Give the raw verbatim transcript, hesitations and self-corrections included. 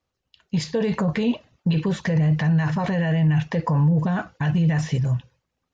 Historikoki, gipuzkera eta nafarreraren arteko muga adierazi du.